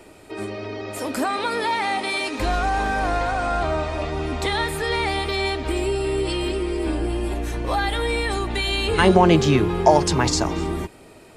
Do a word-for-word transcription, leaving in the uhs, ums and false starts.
So come on, let it go. Just let it be. Why don't you be? I wanted you all to myself.